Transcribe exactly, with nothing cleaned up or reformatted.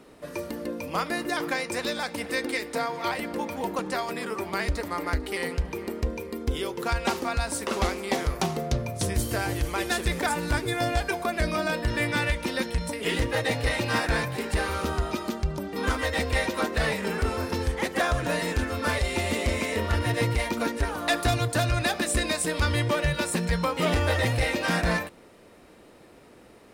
Mameja kaitelela kiteke tau aipupu okota oniru rumaite mama King. Yokana palasi kuangiro. Sister imagine. Inatika langiro redu kone ngola didengare kile kiti. Ilipedeke ngara kitao. Mamedeke kota iruru. Eta ula iruru mai. Mamedeke kota. Etalu talu nebisine si mami bore la sete bobo. Ilipedeke ngara.